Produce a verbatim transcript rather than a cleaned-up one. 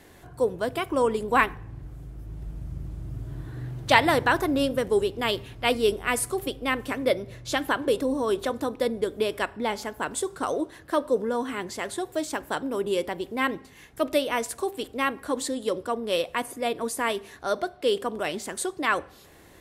cùng với các lô liên quan. Trả lời báo Thanh niên về vụ việc này, đại diện Ice Cook Việt Nam khẳng định sản phẩm bị thu hồi trong thông tin được đề cập là sản phẩm xuất khẩu, không cùng lô hàng sản xuất với sản phẩm nội địa tại Việt Nam. Công ty Ice Cook Việt Nam không sử dụng công nghệ ethylene oxide ở bất kỳ công đoạn sản xuất nào.